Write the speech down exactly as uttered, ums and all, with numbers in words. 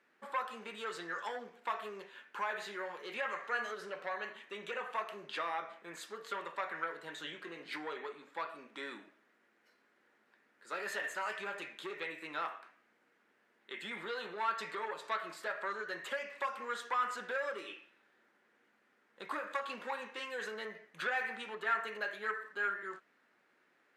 fucking videos in your own fucking privacy, your own. If you have a friend that lives in an apartment, then get a fucking job and split some of the fucking rent with him so you can enjoy what you fucking do. Because like I said, it's not like you have to give anything up. If you really want to go a fucking step further, then take fucking responsibility. And quit fucking pointing fingers and then dragging people down thinking that you're, they're, you're